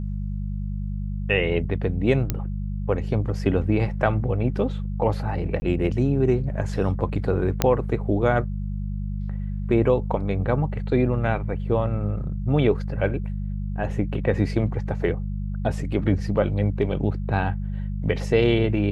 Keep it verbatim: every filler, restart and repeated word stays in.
Eh, dependiendo. Por ejemplo, si los días están bonitos, cosas al aire libre, hacer un poquito de deporte, jugar, pero convengamos que estoy en una región muy austral, así que casi siempre está feo. Así que principalmente me gusta ver series